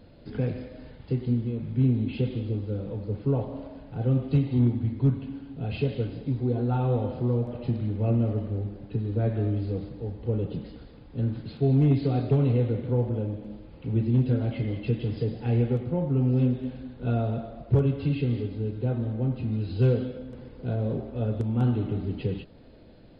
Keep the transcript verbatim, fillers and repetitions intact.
Christ, taking being shepherds of the of the flock. I don't think we will be good uh, shepherds if we allow our flock to be vulnerable to the vagaries of, of politics. And for me, so I don't have a problem with the interaction of church and state. I have a problem when uh, politicians of the government want to usurp uh, uh, the mandate of the church.